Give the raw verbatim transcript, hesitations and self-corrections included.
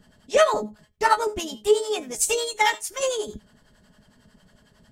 Yo, double B D in the C, that's me!